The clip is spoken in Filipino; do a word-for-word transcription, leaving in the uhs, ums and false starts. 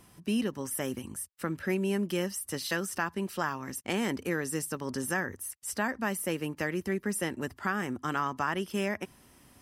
Beatable savings, from premium gifts to show-stopping flowers and irresistible desserts. Start by saving thirty-three percent with Prime on all body care.